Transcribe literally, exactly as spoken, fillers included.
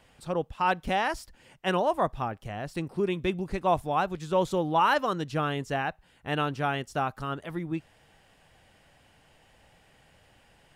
Huddle podcast and all of our podcasts, including Big Blue Kickoff Live, which is also live on the Giants app and on Giants dot com every week.